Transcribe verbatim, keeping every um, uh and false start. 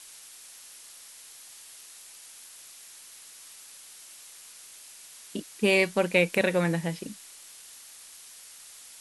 ¿Y qué, por qué, qué recomiendas allí?